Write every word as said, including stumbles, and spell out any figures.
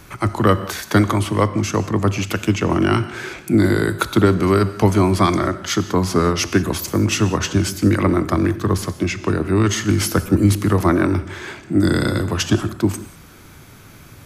Akurat ten konsulat musiał prowadzić takie działania, które były powiązane czy to ze szpiegostwem, czy właśnie z tymi elementami, które ostatnio się pojawiły, czyli z takim inspirowaniem właśnie aktów